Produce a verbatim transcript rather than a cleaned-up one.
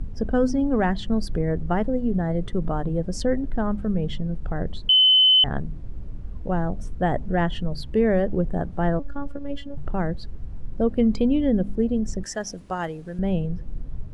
Supposing a rational spirit vitally united to a body of a certain conformation of parts, and, whilst that rational spirit with that vital conformation of parts, though continued in a fleeting successive body, remains,